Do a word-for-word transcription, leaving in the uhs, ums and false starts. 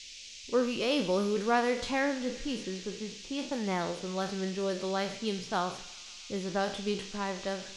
Were he able, he would rather tear him to pieces with his teeth and nails than let him enjoy the life he himself is about to be deprived of.